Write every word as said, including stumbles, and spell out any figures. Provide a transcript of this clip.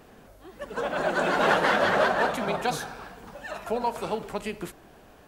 What do you mean, just fall off the whole project before?